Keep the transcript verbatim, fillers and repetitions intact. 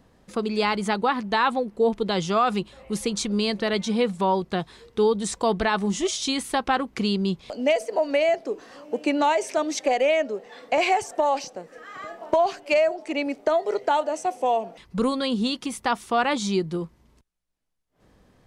Familiares aguardavam o corpo da jovem, o sentimento era de revolta. Todos cobravam justiça para o crime. Nesse momento, o que nós estamos querendo é resposta. Por que um crime tão brutal dessa forma? Bruno Henrique está foragido.